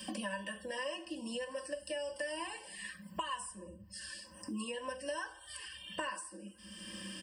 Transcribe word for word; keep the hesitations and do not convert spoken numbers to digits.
ध्यान रखना है कि नियर मतलब क्या होता है, पास में। नियर मतलब पास में।